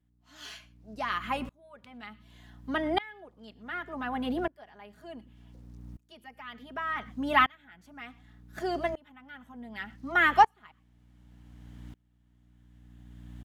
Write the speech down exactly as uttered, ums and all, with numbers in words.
อย่าให้พูดได้ไหมมันน่าหงุดหงิดมากรู้ไหมวันนี้ที่มันเกิดอะไรขึ้นกิจการที่บ้านมีร้านอาหารใช่ไหมคือมันมีพนักงานคนหนึ่งนะมาก็